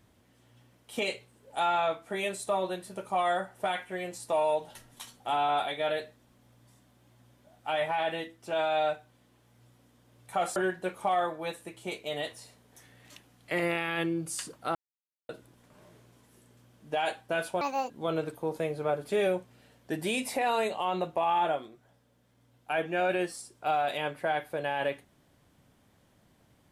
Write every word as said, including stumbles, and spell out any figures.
kit uh, pre-installed into the car, factory installed. Uh, I got it. I had it uh, custom the car with the kit in it, and uh, that that's one of the, one of the cool things about it too. The detailing on the bottom, I've noticed, uh, Amtrak fanatic,